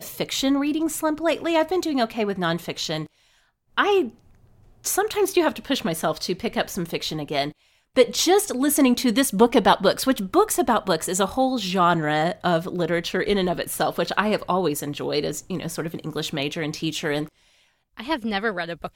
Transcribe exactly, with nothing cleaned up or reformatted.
fiction reading slump lately. I've been doing okay with nonfiction. I sometimes do have to push myself to pick up some fiction again. But just listening to this book about books, which books about books is a whole genre of literature in and of itself, which I have always enjoyed as, you know, sort of an English major and teacher. And I have never read a book